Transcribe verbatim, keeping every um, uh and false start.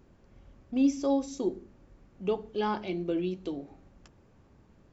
Miso Soup Dhokla and Burrito